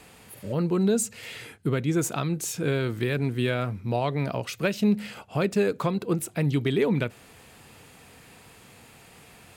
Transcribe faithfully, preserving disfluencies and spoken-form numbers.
Frauenbundes. Über dieses Amt äh, werden wir morgen auch sprechen. Heute kommt uns ein Jubiläum dazu.